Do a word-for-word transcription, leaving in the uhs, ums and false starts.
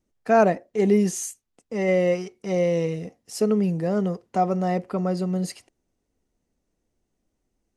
Cara, eles, é, é, se eu não me engano, tava na época mais ou menos que